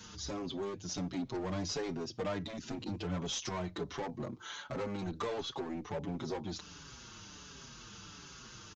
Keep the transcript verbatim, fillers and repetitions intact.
sounds weird to some people when I say this, but I do think Inter have a striker problem. I don't mean a goal-scoring problem, because obviously